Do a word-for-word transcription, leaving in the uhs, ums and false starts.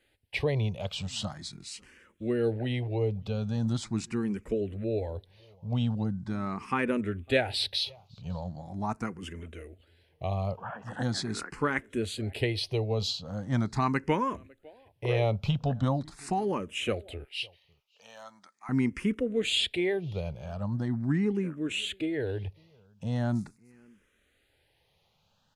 training exercises where we would, uh, then this was during the Cold War, we would uh, hide under desks, you know, a lot that was going to do, uh, as, as practice in case there was uh, an atomic bomb. And people built fallout shelters. And, I mean, people were scared then, Adam. They really were scared. And